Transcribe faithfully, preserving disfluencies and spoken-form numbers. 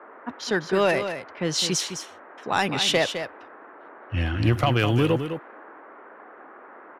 Maps are good because she's she's flying a ship. Yeah, you're probably a little